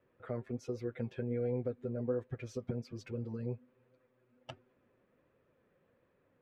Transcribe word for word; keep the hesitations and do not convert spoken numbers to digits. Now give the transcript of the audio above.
Conferences were continuing, but the number of participants was dwindling.